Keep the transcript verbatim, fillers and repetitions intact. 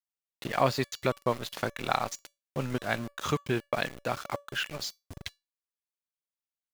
Die Aussichtsplattform ist verglast und mit einem Krüppelwalmdach abgeschlossen.